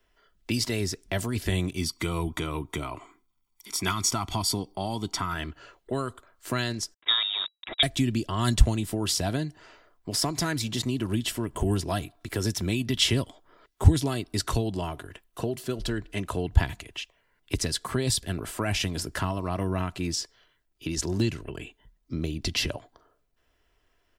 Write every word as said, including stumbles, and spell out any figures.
These days, everything is go, go, go. It's nonstop hustle all the time. Work, friends, expect you to be on twenty-four seven. Well, sometimes you just need to reach for a Coors Light because it's made to chill. Coors Light is cold lagered, cold filtered, and cold packaged. It's as crisp and refreshing as the Colorado Rockies. It is literally made to chill.